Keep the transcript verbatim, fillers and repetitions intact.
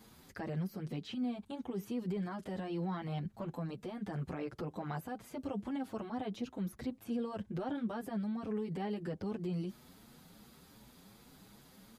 care nu sunt vecine, inclusiv din alte raioane. Concomitent, în proiectul comasat se propune formarea circumscripțiilor doar în baza numărului de alegători din listă.